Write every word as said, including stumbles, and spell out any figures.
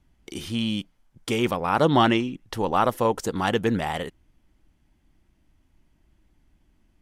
he gave a lot of money to a lot of folks that might have been mad at